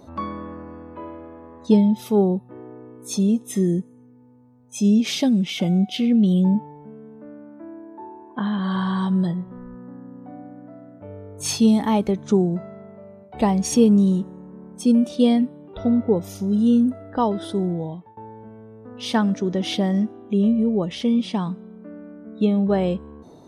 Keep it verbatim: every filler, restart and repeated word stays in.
因父及子及圣神之名，阿们。亲爱的主，感谢你今天通过福音告诉我，上主的神临于我身上，因为